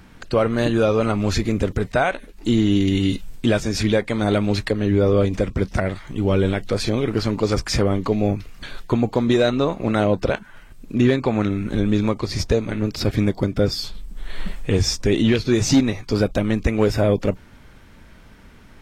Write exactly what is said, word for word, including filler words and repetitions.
Actuar me ha ayudado en la música a interpretar y, y la sensibilidad que me da la música me ha ayudado a interpretar igual en la actuación. Creo que son cosas que se van como, como convidando una a otra. Viven como en, en el mismo ecosistema, ¿no? Entonces, a fin de cuentas, este, y yo estudié cine, entonces ya también tengo esa otra